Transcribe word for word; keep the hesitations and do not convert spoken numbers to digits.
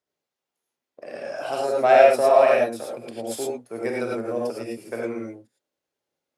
آآ حصلت معايا بصراحة يعني بصراحة كنت مبسوط جدًا بالنقطة دي في الفيلم.